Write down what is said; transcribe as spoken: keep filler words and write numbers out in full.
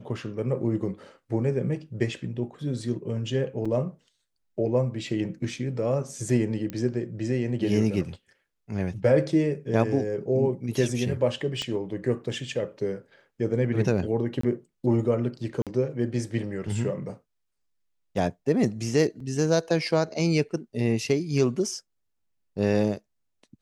koşullarına uygun. Bu ne demek? beş bin dokuz yüz yıl önce olan olan bir şeyin ışığı daha size yeni, bize de bize yeni geliyor Yeni geliyor. demek. Evet. Belki Ya bu e, mü- o müthiş bir gezegene şey. başka bir şey oldu, göktaşı çarptı ya da ne Tabii bileyim tabii. oradaki bir uygarlık yıkıldı ve biz Hı bilmiyoruz şu hı. anda. Ya değil mi? Bize bize zaten şu an en yakın e, şey yıldız. E,